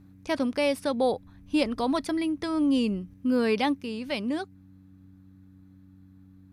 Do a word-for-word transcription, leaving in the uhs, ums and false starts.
Theo thống kê sơ bộ, hiện có một trăm lẻ bốn nghìn người đăng ký về nước.